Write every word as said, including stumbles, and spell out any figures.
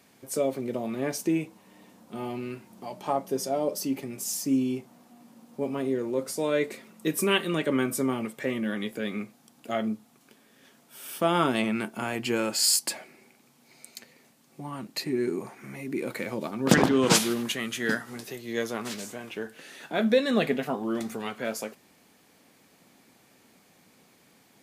itself and get all nasty. Um, I'll pop this out so you can see what my ear looks like. It's not in like immense amount of pain or anything. I'm fine. I just want to maybe... Okay, hold on. We're going to do a little room change here. I'm going to take you guys on an adventure. I've been in like a different room for my past like